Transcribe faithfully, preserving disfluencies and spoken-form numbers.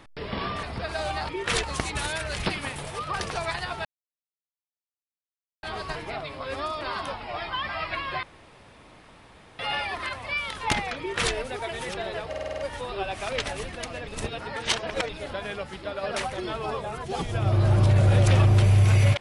Una camioneta de la U a la cabeza, directamente la está en el hospital ahora internado.